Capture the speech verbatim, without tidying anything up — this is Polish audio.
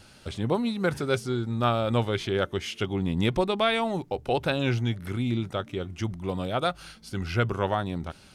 Właśnie, bo mi Mercedesy na nowe się jakoś szczególnie nie podobają. O, potężny grill, taki jak dziób glonojada, z tym żebrowaniem tak